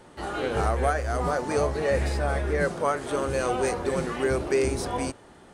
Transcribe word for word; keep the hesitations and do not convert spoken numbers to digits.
All right, all right. We over here at Sean Garrett Party Joint now with doing the real big speed.